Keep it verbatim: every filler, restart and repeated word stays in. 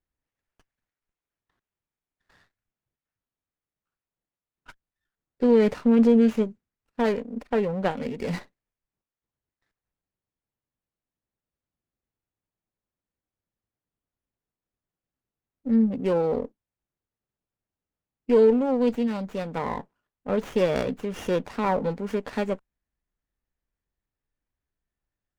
对，他们真的是太太勇敢了一点。嗯，有有路会经常见到，而且就是他，我们不是开在